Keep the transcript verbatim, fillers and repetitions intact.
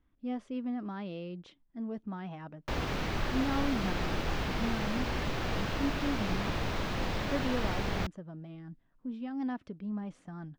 Yes, even at my age, and with my habits. We always have, and in conclusion, the realized sense of a man who's young enough to be my son,